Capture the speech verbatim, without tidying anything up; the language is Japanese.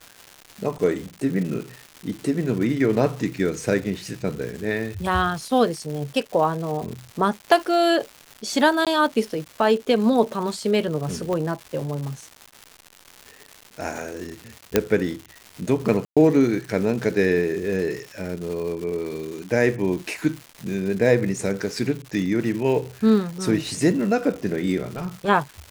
なんか行ってみるの、行ってみるのもいいよなっていう気は最近してたんだよね。いやー、そうですね。結構あの、うん、全く知らないアーティストいっぱいいても楽しめるのがすごいなって思います。あーやっぱりどっかのホールかなんかで、えーあのライブを聞く、ライブに参加するっていうよりも、うんうん。そういう自然の中っていうのはいいわな。いや、